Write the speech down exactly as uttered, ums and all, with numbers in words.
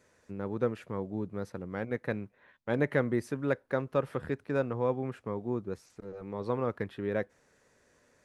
ان ابوه ده مش موجود مثلا، مع ان كان مع ان كان بيسيب لك كام طرف خيط كده ان هو ابوه مش موجود، بس معظمنا ما كانش بيركز.